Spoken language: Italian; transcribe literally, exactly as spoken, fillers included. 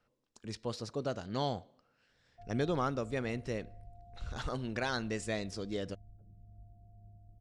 Risposta scontata: no. La mia domanda ovviamente ha un grande senso dietro.